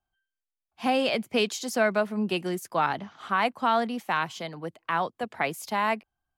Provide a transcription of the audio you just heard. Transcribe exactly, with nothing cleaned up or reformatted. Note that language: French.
Hey, it's Paige DeSorbo from Giggly Squad. High quality fashion without the price tag.